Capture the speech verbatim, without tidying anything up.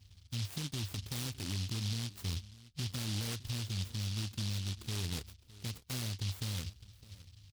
I'm simply surprised at your good nature, with my low presence and everything I recall it. That's all I can say.